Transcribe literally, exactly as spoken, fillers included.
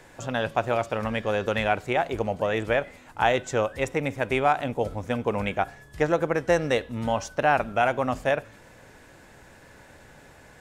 En el espacio gastronómico de Toni García y, como podéis ver, ha hecho esta iniciativa en conjunción con Única. ¿Qué es lo que pretende? Mostrar, dar a conocer